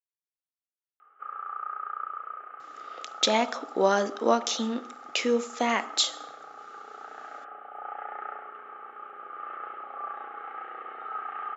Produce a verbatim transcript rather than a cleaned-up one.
Jack was walking too fast.